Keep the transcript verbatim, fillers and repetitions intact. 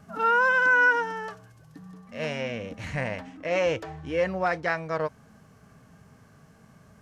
Ah. Eh, eh, yen wajang karo